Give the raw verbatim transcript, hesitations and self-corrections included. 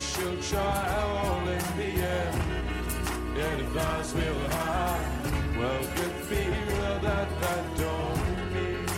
Shoot your arrow in the air, yeah, the flowers will hide. Well, good feel that that don't